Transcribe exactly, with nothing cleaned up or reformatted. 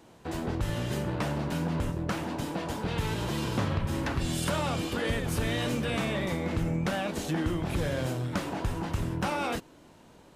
Stop pretending that you care.